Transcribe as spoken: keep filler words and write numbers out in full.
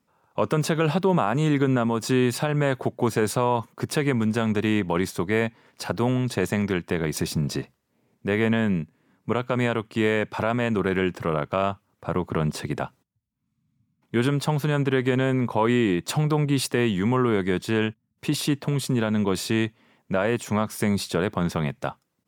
어떤 책을 하도 많이 읽은 나머지 삶의 곳곳에서 그 책의 문장들이 머릿속에 자동 재생될 때가 있으신지. 내게는 무라카미 하루키의 바람의 노래를 들어라가 바로 그런 책이다. 요즘 청소년들에게는 거의 청동기 시대의 유물로 여겨질 피씨 통신이라는 것이 나의 중학생 시절에 번성했다.